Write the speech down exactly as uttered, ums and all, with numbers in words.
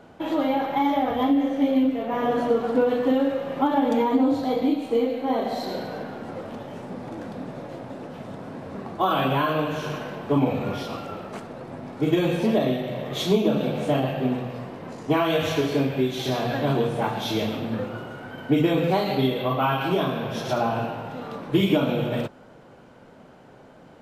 Erre a rendezvényünkre választott költő Arany János egyik szép versét. Arany János, Domomposa. Midőn szülei és mindakik szeretünk, nyájas köszöntéssel behozzák sietünk. Midőn kedvér, ha bár hiányos család, vígan